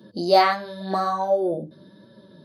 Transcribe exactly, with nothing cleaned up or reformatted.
ยังเมา